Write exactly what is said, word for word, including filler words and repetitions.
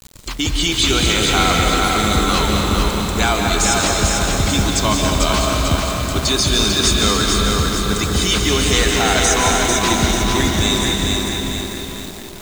He keeps your head high, doubting yourself. People talking about you, but just feeling discouraged. But to keep your head high, songs will give you great things.